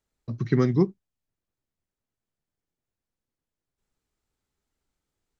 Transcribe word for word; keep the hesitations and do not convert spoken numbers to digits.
À Pokémon Go?